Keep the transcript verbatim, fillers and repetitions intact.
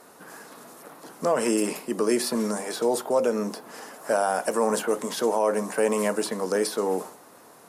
No, he, he believes in his whole squad, and uh, everyone is working so hard in training every single day, so